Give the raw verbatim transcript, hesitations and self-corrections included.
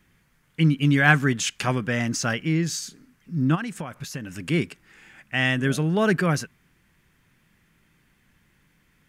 in, in your average cover band, say, is ninety-five percent of the gig. And there's a lot of guys that